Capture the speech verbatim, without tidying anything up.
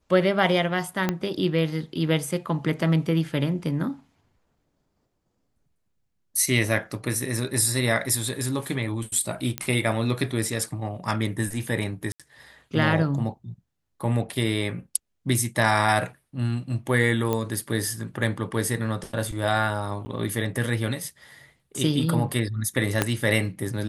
puede variar bastante y ver, y verse completamente diferente, ¿no? Sí, exacto, pues eso, eso sería, eso, es- eso es lo que me gusta y que digamos lo que tú decías, como ambientes diferentes, como, Claro, como, como que visitar un, un pueblo, después, por ejemplo, puede ser en otra ciudad o, o diferentes regiones y, y como sí, que son experiencias diferentes, ¿no?